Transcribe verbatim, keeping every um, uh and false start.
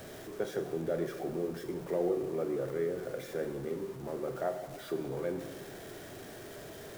Els secundaris comuns inclouen la diarrea, estrenyiment, mal de cap, somnolència.